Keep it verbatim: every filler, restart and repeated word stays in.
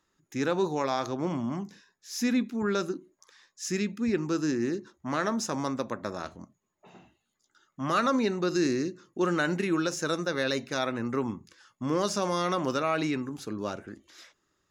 திறவுகோலாகவும் சிரிப்பு உள்ளது. சிரிப்பு என்பது மனம் சம்பந்தப்பட்டதாகும். மனம் என்பது ஒரு நன்றியுள்ள சிறந்த வேலைக்காரன் என்றும் மோசமான முதலாளி என்றும் சொல்வார்கள்.